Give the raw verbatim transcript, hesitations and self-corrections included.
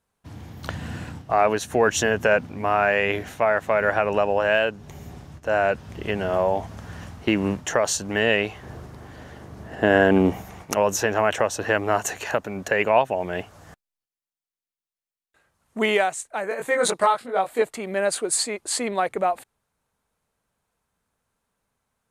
I was fortunate that my firefighter had a level head, that, you know, he trusted me, and well, at the same time I trusted him not to get up and take off on me. We, uh, I think it was approximately about fifteen minutes, which seemed like about